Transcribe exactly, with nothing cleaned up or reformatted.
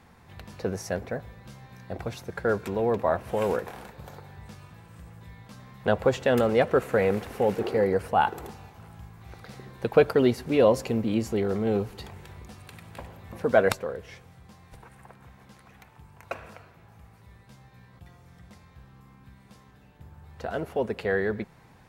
to the center and push the curved lower bar forward. Now push down on the upper frame to fold the carrier flat. The quick release wheels can be easily removed for better storage. To unfold the carrier,